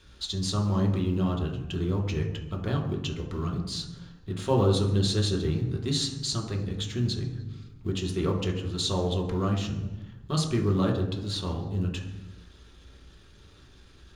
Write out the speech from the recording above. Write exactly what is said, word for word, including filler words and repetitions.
must in some way be united to the object about which it operates, it follows of necessity that this something extrinsic, which is the object of the soul's operation, must be related to the soul in it.